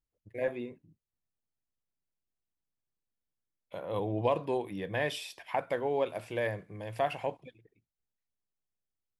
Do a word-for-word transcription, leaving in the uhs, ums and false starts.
جافي. آه، وبرضه يا ماشي، طب حتى جوه الافلام ما ينفعش احط